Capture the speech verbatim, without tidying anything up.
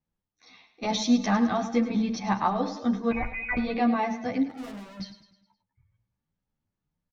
Er schied dann aus dem Militär aus und wurde Jägermeister in Kurland.